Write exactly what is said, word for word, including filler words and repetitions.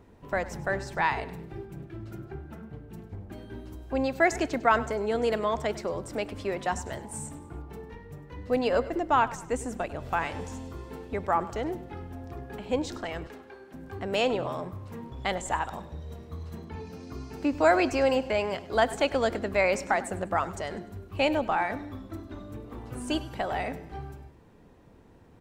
for its first ride. When you first get to Brompton, you'll need a multi-tool to make a few adjustments. When you open the box, this is what you'll find: your Brompton, a hinge clamp, a manual, and a saddle. Before we do anything, let's take a look at the various parts of the Brompton: handlebar, seat pillar,